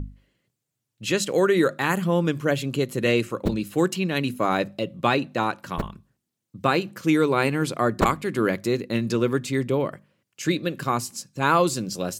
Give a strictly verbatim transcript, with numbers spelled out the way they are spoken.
Just order your at-home impression kit today for only fourteen ninety-five at Byte dot com. Byte clear liners are doctor-directed and delivered to your door. Treatment costs thousands less